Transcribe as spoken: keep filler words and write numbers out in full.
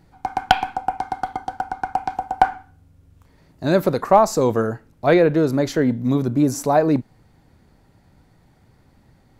And then for the crossover, all you gotta do is make sure you move the beads slightly.